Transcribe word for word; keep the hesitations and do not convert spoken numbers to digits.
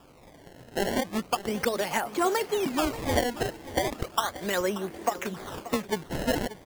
You fucking go to hell. Don't make me look. Millie, you fucking stupid.